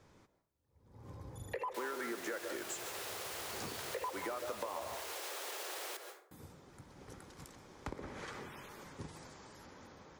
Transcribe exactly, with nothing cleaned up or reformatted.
Clear the objectives. We got the bomb.